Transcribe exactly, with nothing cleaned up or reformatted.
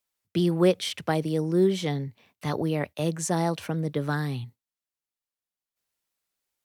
bewitched by the illusion that we are exiled from the divine.